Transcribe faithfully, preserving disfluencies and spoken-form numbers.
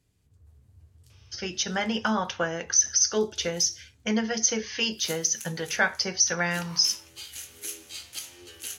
Feature many artworks, sculptures, innovative features and attractive surrounds.